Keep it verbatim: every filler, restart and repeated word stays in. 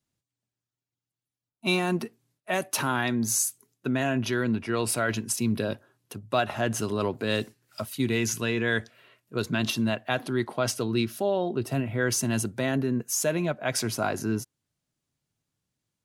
And at times, the manager and the drill sergeant seemed to, to butt heads a little bit. A few days later, it was mentioned that at the request of Lee Full, Lieutenant Harrison has abandoned setting up exercises